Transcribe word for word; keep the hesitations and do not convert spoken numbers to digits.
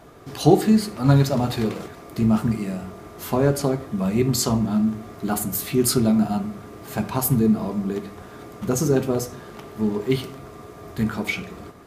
Profis und dann gibt es Amateure. Die machen ihr Feuerzeug bei jedem Song an, lassen es viel zu lange an, verpassen den Augenblick. Das ist etwas, wo ich den Kopf schüttle.